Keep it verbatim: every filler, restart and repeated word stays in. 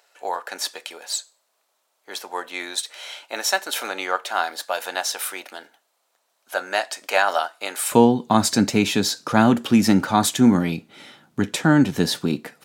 or conspicuous. Here's the word used in a sentence from the New York Times by Vanessa Friedman. The Met Gala, in full, ostentatious, crowd-pleasing costumery, returned this week